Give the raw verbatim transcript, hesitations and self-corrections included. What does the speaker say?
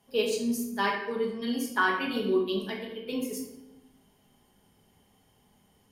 applications that originally started emoting a ticketing system.